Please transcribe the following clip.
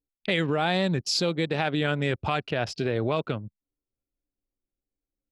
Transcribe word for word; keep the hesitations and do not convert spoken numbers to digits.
Hey, Ryan, it's so good to have you on the podcast today. Welcome.